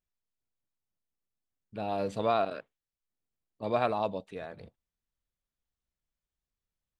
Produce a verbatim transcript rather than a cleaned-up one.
ده صباح صباح العبط يعني.